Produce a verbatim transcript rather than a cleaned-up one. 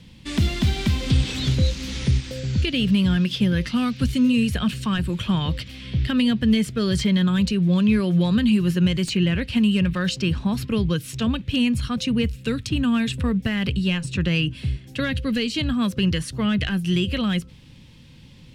Good evening, I'm Michaela Clark with the news at five o'clock. Coming up in this bulletin, a ninety-one-year-old woman who was admitted to Letterkenny University Hospital with stomach pains had to wait thirteen hours for a bed yesterday. Direct provision has been described as legalised